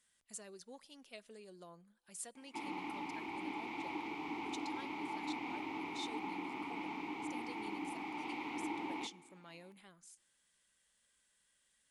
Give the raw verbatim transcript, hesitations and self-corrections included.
As I was walking carefully along, I suddenly came in contact with an object, which a tiny flash of lightning showed me with Colin, standing in exactly the opposite direction from my own house.